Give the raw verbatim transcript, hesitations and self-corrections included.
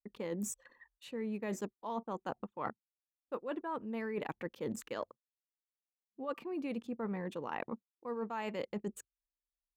for kids. Sure, you guys have all felt that before. But what about married after kids guilt? What can we do to keep our marriage alive, or revive it if it's